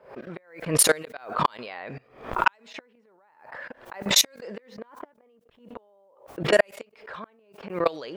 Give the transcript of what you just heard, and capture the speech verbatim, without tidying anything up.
very concerned about Kanye. I'm sure he's a wreck. I'm sure that there's not that many people that I think Kanye can relate